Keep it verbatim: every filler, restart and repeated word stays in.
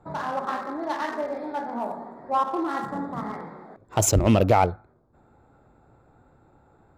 xasan cumar gacal